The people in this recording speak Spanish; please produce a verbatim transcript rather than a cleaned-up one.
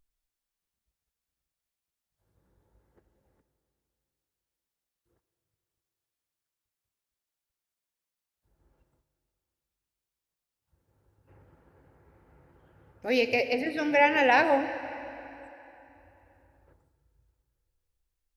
Oye, que ese es un gran halago.